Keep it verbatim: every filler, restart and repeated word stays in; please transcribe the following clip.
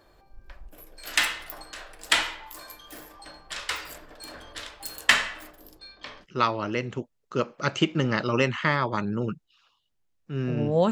เราอะเล่นทุก เกือบอาทิตย์หนึ่งอะ เราเล่น ห้า วันนู่น อืโอ้ม โฮ